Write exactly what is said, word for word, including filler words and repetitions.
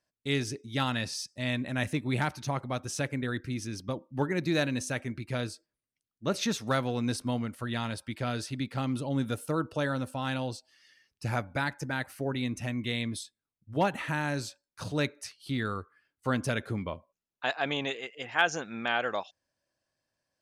is Giannis. And, and I think we have to talk about the secondary pieces, but we're going to do that in a second because let's just revel in this moment for Giannis because he becomes only the third player in the finals to have back-to-back forty and ten games. What has clicked here for Antetokounmpo? I, I mean, it, it hasn't mattered a